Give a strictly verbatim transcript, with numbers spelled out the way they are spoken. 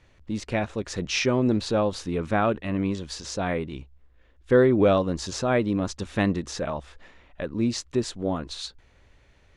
These Catholics had shown themselves the avowed enemies of society. Very well, then society must defend itself, at least this once.